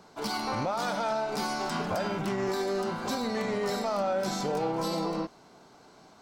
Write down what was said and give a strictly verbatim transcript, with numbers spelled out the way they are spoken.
my hands and give to me my soul.